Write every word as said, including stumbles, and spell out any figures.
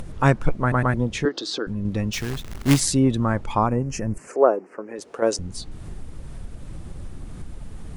I put my signature to certain indentures, received my pottage, and fled from his presence.